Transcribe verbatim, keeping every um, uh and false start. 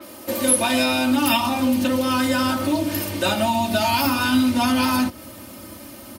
भयानां सर्वायातु धनो दान धरा